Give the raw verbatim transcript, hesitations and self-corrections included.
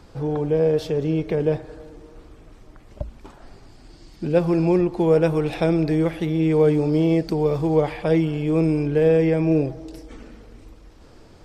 لا شريك له له الملك وله الحمد يحيي ويميت وهو حي لا يموت